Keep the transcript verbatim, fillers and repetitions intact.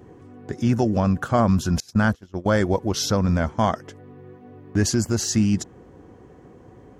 The evil one comes and snatches away what was sown in their heart. This is the seed